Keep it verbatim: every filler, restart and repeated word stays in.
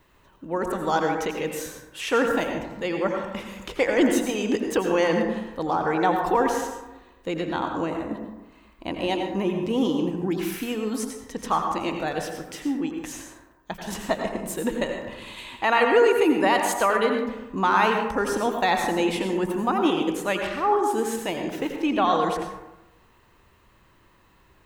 worth of lottery tickets. Sure thing. They were guaranteed to win the lottery. Now, of course, they did not win. And Aunt Nadine refused to talk to Aunt Gladys for two weeks after that incident. And I really think that started my personal fascination with money. It's like, how is this thing, fifty dollars,